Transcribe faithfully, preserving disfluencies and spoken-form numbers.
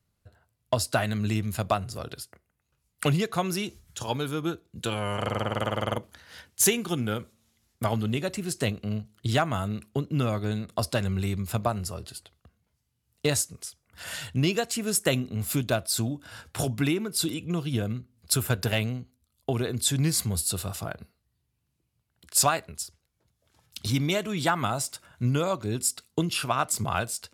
aus deinem Leben verbannen solltest. Und hier kommen sie, Trommelwirbel, drrr, zehn Gründe, warum du negatives Denken, Jammern und Nörgeln aus deinem Leben verbannen solltest. Erstens. Negatives Denken führt dazu, Probleme zu ignorieren, zu verdrängen oder in Zynismus zu verfallen. Zweitens. Je mehr du jammerst, nörgelst und schwarzmalst,